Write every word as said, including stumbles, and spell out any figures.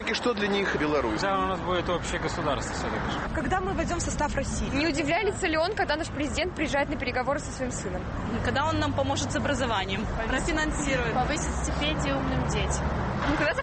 И что для них Беларусь? Да, у нас будет общее государство все-таки. Когда мы войдем в состав России? Не удивляется ли он, когда наш президент приезжает на переговоры со своим сыном? Когда он нам поможет с образованием, профинансирует. Повысит стипендии умным детям.